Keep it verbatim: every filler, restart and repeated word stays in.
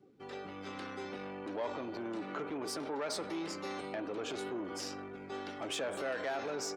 Welcome to Cooking with Simple Recipes and Delicious Foods. I'm Chef Eric Atlas.